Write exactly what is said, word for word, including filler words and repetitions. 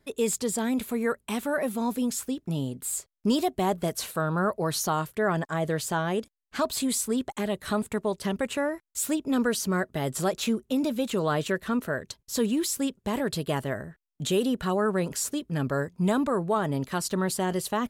is designed for your ever-evolving sleep needs. Need a bed that's firmer or softer on either side? Helps you sleep at a comfortable temperature? Sleep Number Smart Beds let you individualize your comfort, so you sleep better together. J D Power ranks Sleep Number number one in customer satisfaction